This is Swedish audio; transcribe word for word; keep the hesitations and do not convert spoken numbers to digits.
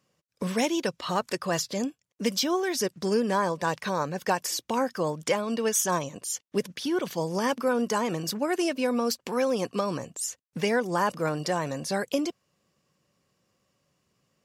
Ready to pop the question? The jewelers at Blue Nile dot com have got sparkle down to a science with beautiful lab-grown diamonds worthy of your most brilliant moments. Their lab-grown diamonds are independent.